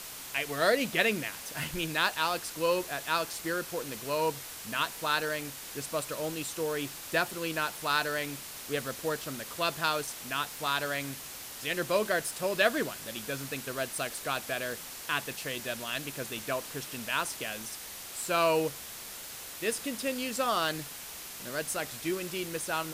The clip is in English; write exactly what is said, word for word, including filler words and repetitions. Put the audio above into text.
I, we're already getting that. I mean, not Alex Globe, at Alex Spear Report in the Globe, not flattering. This Buster Olney story, definitely not flattering. We have reports from the clubhouse, not flattering. Xander Bogaerts told everyone that he doesn't think the Red Sox got better at the trade deadline because they dealt Christian Vasquez. So this continues on, and the Red Sox do indeed miss out